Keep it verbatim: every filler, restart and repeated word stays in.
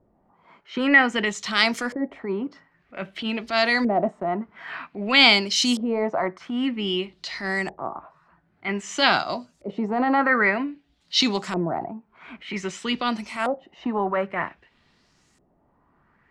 She knows that it's time for her treat of peanut butter medicine when she hears our T V turn off. And so, if she's in another room, she will come running. If she's asleep on the couch, she will wake up.